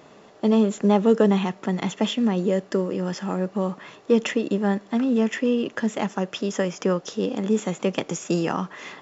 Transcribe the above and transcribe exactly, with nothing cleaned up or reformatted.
and then it's never gonna happen especially my year two it was horrible year three even I mean year three cause F Y P so it's still okay at least I still get to see y'all